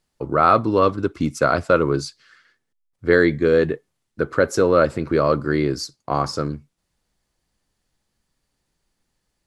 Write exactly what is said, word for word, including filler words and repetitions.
Rob loved the pizza. I thought it was very good. The pretzel, I think we all agree, is awesome.